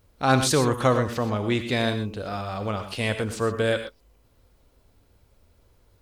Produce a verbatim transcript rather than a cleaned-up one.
I'm still recovering from my weekend. Uh, I went out camping for a bit.